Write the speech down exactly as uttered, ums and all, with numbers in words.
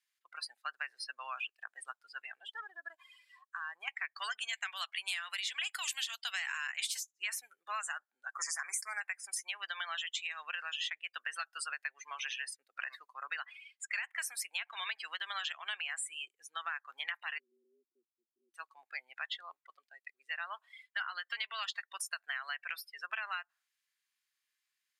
poprosím flat white so sebou a že teda bezlaktozový. A máš, dobre, dobre. A nejaká kolegyňa tam bola pri nej a hovorí, že mlieko už máš hotové. A ešte ja som bola za, akože zamyslená, tak som si neuvedomila, že či je hovorila, že však je to bezlaktozové, tak už môže, že som to pred chvíľkou robila. Skrátka som si v nejakom momente uvedomila, že ona mi asi znova ako nenaparila. Celkom úplne nepáčilo, potom to aj tak vyzeralo. No ale to nebolo až tak podstatné, ale proste zobrala